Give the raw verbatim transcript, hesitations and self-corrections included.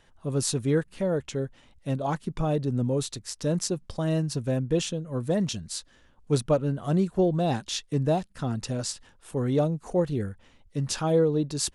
of a severe character and occupied in the most extensive plans of ambition or vengeance, was but an unequal match in that contest for a young courtier entirely disposed